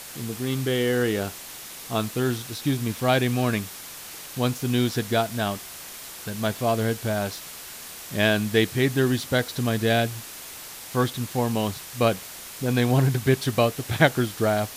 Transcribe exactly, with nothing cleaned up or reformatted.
in the Green Bay area on Thursday, excuse me, Friday morning, once the news had gotten out that my father had passed. And they paid their respects to my dad, first and foremost, but then they wanted to bitch about the Packers draft.